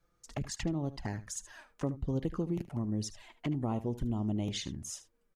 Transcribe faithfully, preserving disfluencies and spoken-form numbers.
external attacks from political reformers and rival denominations.